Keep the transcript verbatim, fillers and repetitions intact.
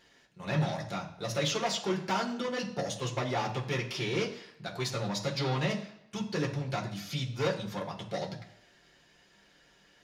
Non è morta, la stai solo ascoltando nel posto sbagliato perché da questa nuova stagione tutte le puntate di Feed in formato pod